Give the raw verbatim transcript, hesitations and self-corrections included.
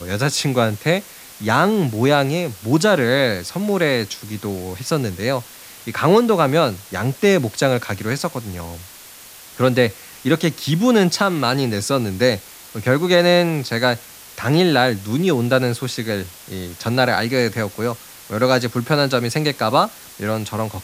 여자친구한테 양 모양의 모자를 선물해 주기도 했었는데요. 이 강원도 가면 양떼 목장을 가기로 했었거든요. 그런데 이렇게 기분은 참 많이 냈었는데 결국에는 제가 당일날 눈이 온다는 소식을 이 전날에 알게 되었고요. 여러 가지 불편한 점이 생길까 봐 이런저런 걱정